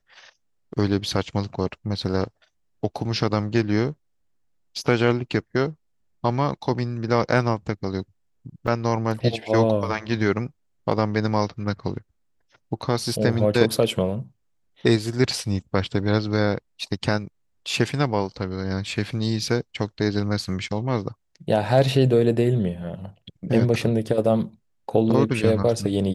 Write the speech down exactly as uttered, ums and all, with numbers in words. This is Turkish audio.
Öyle bir saçmalık var. Mesela okumuş adam geliyor, stajyerlik yapıyor ama KOBİ'nin bile en altta kalıyor. Ben normal hiçbir şey Oha. okumadan gidiyorum. Adam benim altımda kalıyor. Bu kas Oha sisteminde çok saçma lan. ezilirsin ilk başta biraz veya işte kendi şefine bağlı tabii. Yani şefin iyiyse çok da ezilmezsin, bir şey olmaz da. Ya her şey de öyle değil mi ya? En Evet, başındaki adam kollayıp doğru şey diyorsun yaparsa aslında. yeni